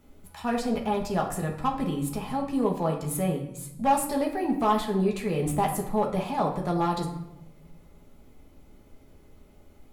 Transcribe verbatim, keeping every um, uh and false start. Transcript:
potent antioxidant properties to help you avoid disease, whilst delivering vital nutrients that support the health of the largest